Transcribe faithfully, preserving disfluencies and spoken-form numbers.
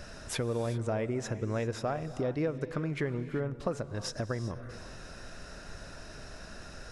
As her little anxieties had been laid aside, the idea of the coming journey grew in pleasantness every moment.